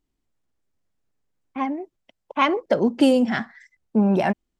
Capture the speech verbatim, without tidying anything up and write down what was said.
Thám thám tử Kiên hả? Ừ, dạo